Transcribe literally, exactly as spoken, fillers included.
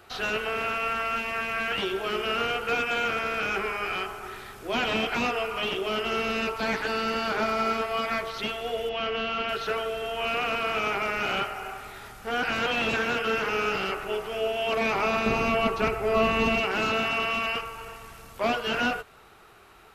السماء وما بناها والأرض وما طحاها ونفس وما سواها فألهمها فجورها وتقواها قد